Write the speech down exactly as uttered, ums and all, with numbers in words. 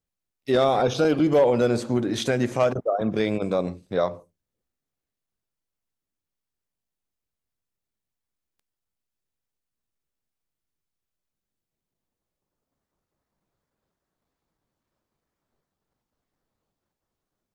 Ja, schnell rüber und dann ist gut. Ich schnell die Fahrräder einbringen und dann, ja.